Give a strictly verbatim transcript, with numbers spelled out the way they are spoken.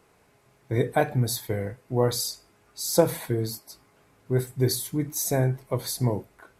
The atmosphere was suffused with the sweet scent of smoke.